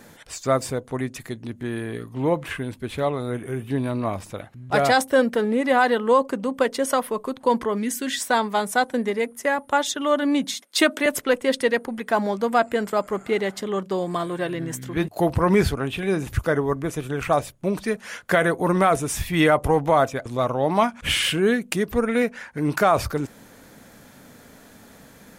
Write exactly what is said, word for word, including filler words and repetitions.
situația politică de pe glob și în special în regiunea noastră. Această întâlnire are loc după ce s-au făcut compromisuri și s-a avansat în direcția pașilor mici. Ce preț plătește Republica Moldova pentru apropierea celor două maluri ale Nistrului? Compromisurile cele despre care vorbesc, acele șase puncte care urmează să fie aprobate la Roma și chipurile în caz când